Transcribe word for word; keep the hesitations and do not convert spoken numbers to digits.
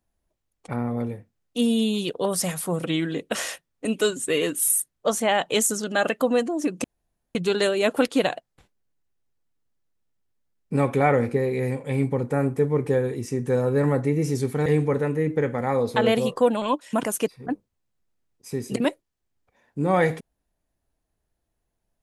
Ah, vale. Y, o sea, fue horrible. Entonces, o sea, eso es una recomendación que que yo le doy a cualquiera. No, claro, es que es, es importante porque y si te da dermatitis, si sufres, es importante ir preparado, sobre todo. Alérgico, ¿no? Marcas que... Sí, sí, sí. Dime. No, es